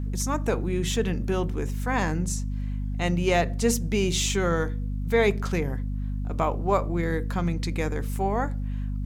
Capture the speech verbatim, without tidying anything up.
it's not that we shouldn't build with friends, and yet just be sure, very clear about what we're coming together for,